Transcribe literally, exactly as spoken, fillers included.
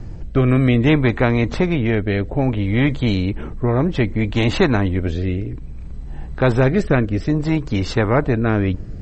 또는 민정백강의 책이 유배 공기 유기 로람책 유견시나 유브지 카자흐스탄 기 신지기 셰바데 나위